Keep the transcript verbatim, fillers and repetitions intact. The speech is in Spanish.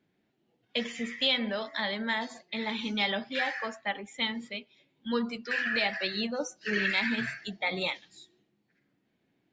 Existiendo, además, en la genealogía costarricense multitud de apellidos y linajes italianos.